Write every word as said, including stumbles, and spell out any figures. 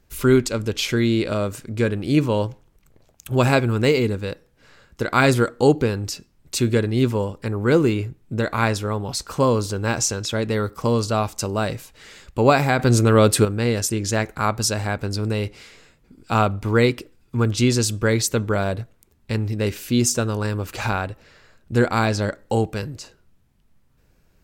fruit of the tree of good and evil, what happened when they ate of it? Their eyes were opened to good and evil, and really their eyes were almost closed in that sense, right? They were closed off to life. But what happens in the road to Emmaus? The exact opposite happens when they uh, break, when Jesus breaks the bread and they feast on the Lamb of God. Their eyes are opened.